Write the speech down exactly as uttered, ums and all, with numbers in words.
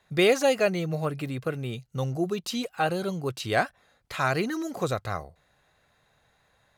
बे जायगानि महरगिरिफोरनि नंगुबैथि आरो रोंग'थिआ थारैनो मुंख'जाथाव!